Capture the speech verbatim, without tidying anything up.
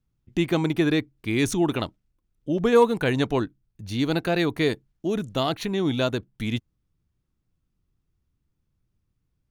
T കമ്പനിക്കെതിരെ case കൊടുക്കണം. ഉപയോഗം കഴിഞ്ഞപ്പോൾ ജീവനക്കാരെയൊക്കെ ഒരു ദാക്ഷിണ്യവും ഇല്ലാതെ പിരി